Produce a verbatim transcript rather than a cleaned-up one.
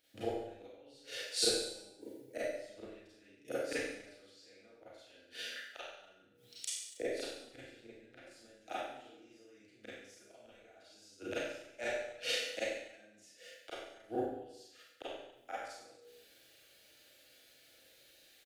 Millennials. So, as related to the uh, same thing as I was saying, no question. Um, if someone pitches me an investment, I'm usually easily convinced that, oh my gosh, this is the best thing ever. And but rules, but absolutely.